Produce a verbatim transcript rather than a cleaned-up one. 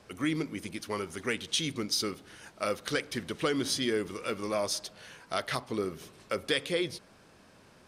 agreement. We think it's one of the great achievements of, of collective diplomacy over the, over the last uh, couple of, of decades.